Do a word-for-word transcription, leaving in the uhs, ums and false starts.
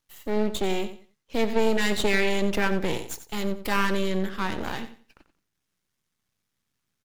Fuji, heavy Nigerian drum beats, and Ghanaian high-life.